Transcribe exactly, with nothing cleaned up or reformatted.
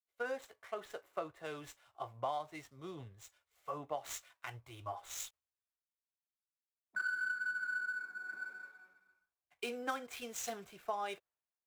first close-up photos of Mars's moons, Phobos and Deimos. In nineteen seventy-five,